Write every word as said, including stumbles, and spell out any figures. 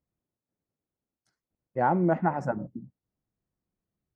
يا عم احنا حسبنا.